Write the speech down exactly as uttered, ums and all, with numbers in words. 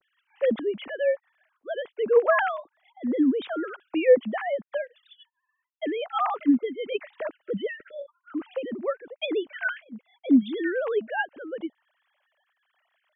said to each other, "Let us dig a well, and then we shall not fear to die of thirst." And they all consented except the jackal, who hated work of any kind, and generally got somebody